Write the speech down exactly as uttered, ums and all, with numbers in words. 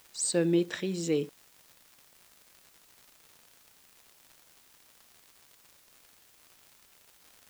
se maîtriser,